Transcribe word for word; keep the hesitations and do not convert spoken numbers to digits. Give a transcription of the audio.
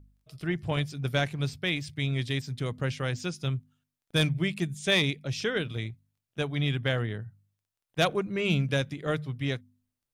the three points in the vacuumless space being adjacent to a pressurized system, then we could say assuredly that we need a barrier. That would mean that the Earth would be a